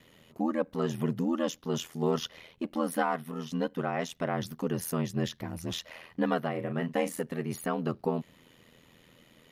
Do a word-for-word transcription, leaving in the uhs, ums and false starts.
Cura pelas verduras, pelas flores e pelas árvores naturais para as decorações nas casas. Na Madeira, mantém-se a tradição da compra